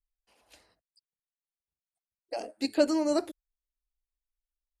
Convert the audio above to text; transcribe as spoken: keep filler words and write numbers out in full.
Yani bir kadın olarak